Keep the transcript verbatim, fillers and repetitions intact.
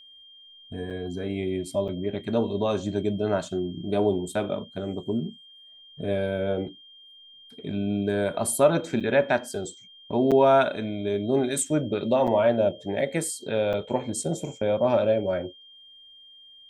آه، زي صالة كبيرة كده، والإضاءة شديدة جدا عشان جو المسابقة والكلام ده كله. آه، اللي أثرت في القراية بتاعت السنسور هو اللون الأسود بإضاءة معينة بتنعكس، آه، تروح للسنسور فيراها قراية معينة.